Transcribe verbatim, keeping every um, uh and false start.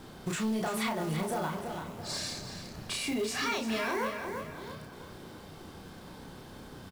补出那道菜的名字了。取菜名儿。